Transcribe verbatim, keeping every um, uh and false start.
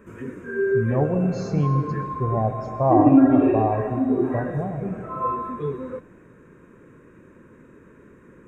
No one seemed to have thought about that night.